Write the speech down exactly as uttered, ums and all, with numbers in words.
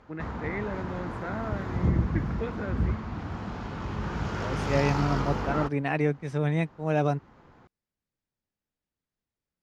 una estrella cuando avanzaban y cosas así. O sea, había unos mods tan ordinarios que se ponían como la pantalla.